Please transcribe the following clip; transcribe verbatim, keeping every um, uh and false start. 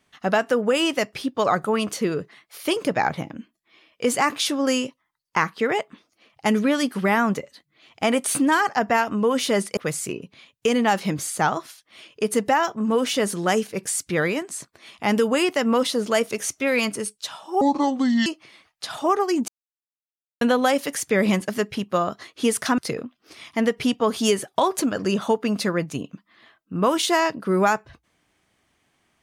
about the way that people are going to think about him is actually accurate and really grounded. And it's not about Moshe's inadequacy in and of himself. It's about Moshe's life experience and the way that Moshe's life experience is totally, totally different than the life experience of the people he has come to and the people he is ultimately hoping to redeem. Moshe grew up